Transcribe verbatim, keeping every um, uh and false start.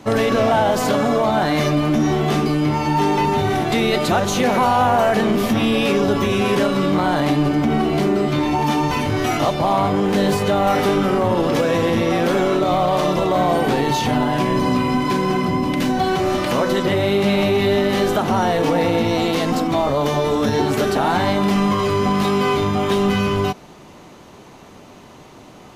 A glass of wine. Do you touch your heart and feel the beat of mine? Upon this darkened roadway, your love will always shine. For today is the highway and tomorrow is the time.